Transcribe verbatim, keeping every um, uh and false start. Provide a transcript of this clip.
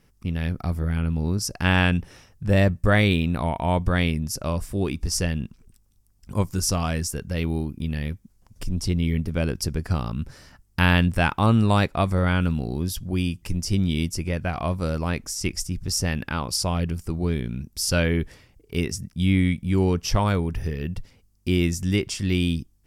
you know, other animals, and their brain, or our brains, are forty percent of the size that they will, you know, continue and develop to become. And that unlike other animals, we continue to get that other like sixty percent outside of the womb. So it's you, your childhood is literally